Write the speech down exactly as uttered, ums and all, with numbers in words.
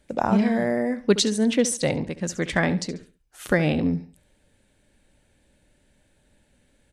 about yeah. her. Which is interesting because we're trying to frame